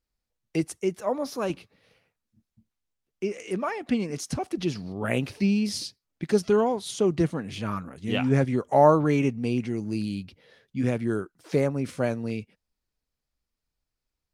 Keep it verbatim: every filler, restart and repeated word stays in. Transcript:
It's it's almost like, in my opinion, it's tough to just rank these because they're all so different genres. You know, yeah. you have your R-rated major league, you have your family friendly.